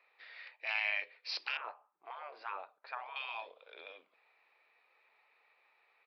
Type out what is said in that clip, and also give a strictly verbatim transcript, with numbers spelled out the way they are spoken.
Ε, Σπα, Μόντζα, ξέρω εγώ, ε,